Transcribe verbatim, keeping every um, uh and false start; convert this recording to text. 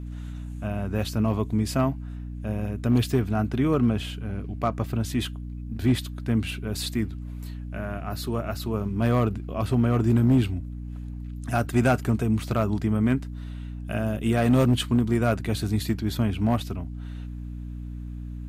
uh, desta nova Comissão. Uh, também esteve na anterior, mas uh, o Papa Francisco, visto que temos assistido uh, à, sua, à sua maior, ao seu maior dinamismo, à atividade que ele tem mostrado ultimamente, uh, e à enorme disponibilidade que estas instituições mostram